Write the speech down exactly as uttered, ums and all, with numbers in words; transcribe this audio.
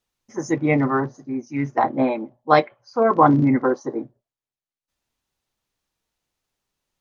of universities use that name, like Sorbonne University.